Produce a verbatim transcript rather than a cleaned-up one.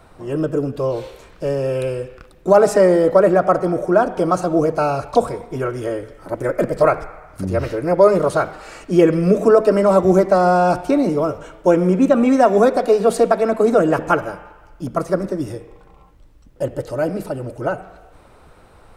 Y él me preguntó, eh, ¿cuál, es, eh, ¿cuál es la parte muscular que más agujetas coge? Y yo le dije, rápido, el pectoral. Efectivamente, no me puedo ni rozar. ¿Y el músculo que menos agujetas tiene? Y digo, bueno, pues en mi vida, en mi vida, agujeta que yo sepa que no he cogido es la espalda. Y prácticamente dije, el pectoral es mi fallo muscular.